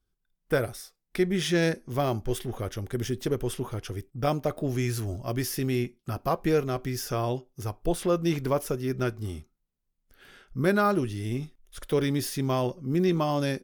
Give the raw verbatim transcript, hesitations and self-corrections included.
Teraz, kebyže vám poslucháčom, kebyže tebe poslucháčovi dám takú výzvu, aby si mi na papier napísal za posledných dvadsaťjeden dní mená ľudí, s ktorými si mal minimálne